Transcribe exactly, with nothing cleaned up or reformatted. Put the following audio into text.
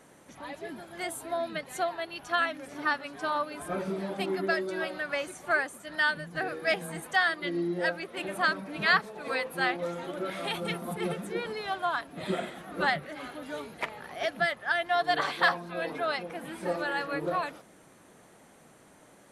this moment so many times, having to always think about doing the race first, and now that the race is done and everything is happening afterwards, I, it's, it's really a lot. But, but I know that I have to enjoy it because this is what I work hard for.